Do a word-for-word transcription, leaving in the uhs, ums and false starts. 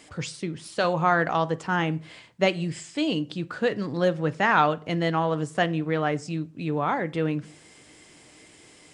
pursue so hard all the time that you think you couldn't live without. And then all of a sudden you realize you, you are doing